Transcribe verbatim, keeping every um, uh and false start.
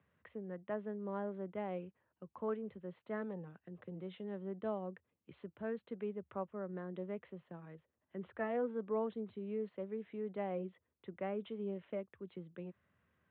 in a dozen miles a day, according to the stamina and condition of the dog, is supposed to be the proper amount of exercise, and scales are brought into use every few days to gauge the effect which is being